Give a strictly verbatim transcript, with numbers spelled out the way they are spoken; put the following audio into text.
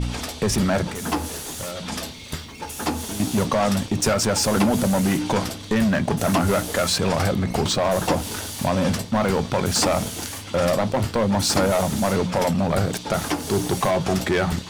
esimerkin, joka on, itse asiassa oli muutama viikko ennen kuin tämä hyökkäys silloin helmikuussa alkoi. Mä olin Mariupolissa raportoimassa ja Mariupol on mulle erittäin tuttu kaupunki ja